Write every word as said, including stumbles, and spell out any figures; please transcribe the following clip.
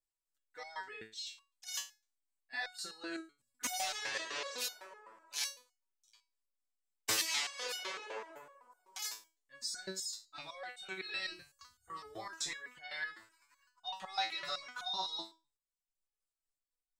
Garbage. Absolute garbage. And since I've already took it in for the warranty repair, I'll probably give them a call